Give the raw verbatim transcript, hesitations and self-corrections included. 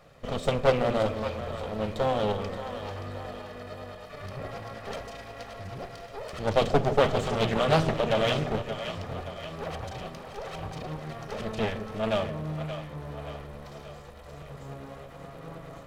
On sonne pas de mana. En même temps, euh... je vois pas trop pourquoi elle consommerait du mana, c'est pas de la magie quoi. Ok, mana.